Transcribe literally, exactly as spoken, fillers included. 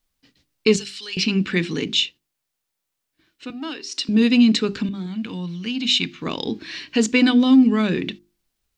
is a fleeting privilege. For most, moving into a command or leadership role has been a long road.